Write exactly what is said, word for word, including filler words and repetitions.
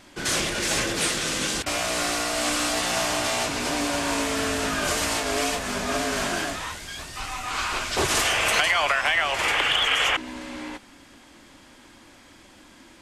Hang on there, hang on.